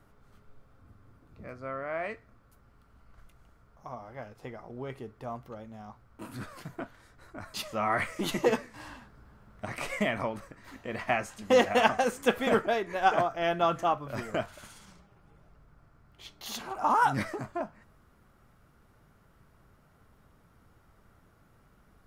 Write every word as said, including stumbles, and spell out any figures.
You guys all right? Oh, I gotta take a wicked dump right now. Sorry. I can't hold it. It has to be It now. has to be right now and on top of you. Shut up!